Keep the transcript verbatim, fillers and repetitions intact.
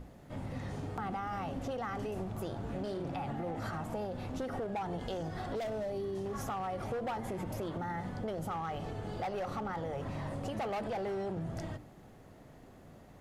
มาได้ที่ร้านลินจิบีนแอนด์บลูคาเฟ่ที่คูบอนนี่เองเลยซอยคูบอนสี่สิบสี่มาหนึ่งซอยแล้วเลี้ยวเข้ามาเลยที่จอดรถอย่าลืม